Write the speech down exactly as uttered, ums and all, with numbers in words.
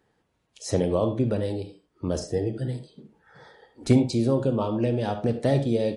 Synagogue भी बनेंगे, मस्जिदें भी बनेंगी। जिन चीज़ों के मामले में आपने तय किया है